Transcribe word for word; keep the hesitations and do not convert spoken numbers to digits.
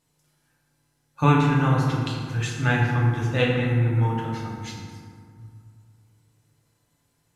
Hold your nose to keep the smell from disabling your motor functions.